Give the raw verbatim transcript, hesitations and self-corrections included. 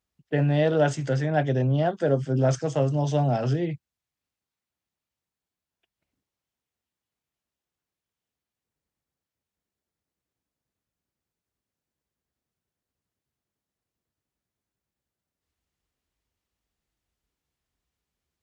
tener la situación en la que tenían, pero pues las cosas no son así.